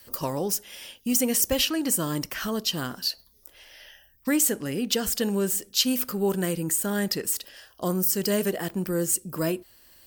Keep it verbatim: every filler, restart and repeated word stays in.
corals using a specially designed colour chart. Recently, Justin was Chief Coordinating Scientist on Sir David Attenborough's Great